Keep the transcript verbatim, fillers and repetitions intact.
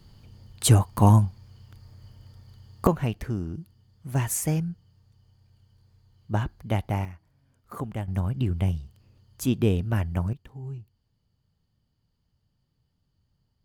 Cho con. Con hãy thử và xem. Báp Đà Đà không đang nói điều này chỉ để mà nói thôi.